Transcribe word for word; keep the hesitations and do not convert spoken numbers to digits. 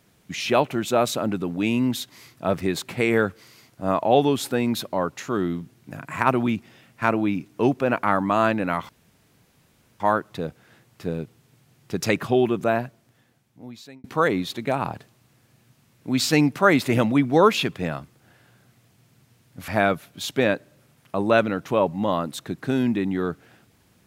who shelters us under the wings of His care. Uh, all those things are true. Now, how do we how do we open our mind and our heart to to to take hold of that? Well, we sing praise to God. We sing praise to Him. We worship Him. I have spent eleven or twelve months cocooned in your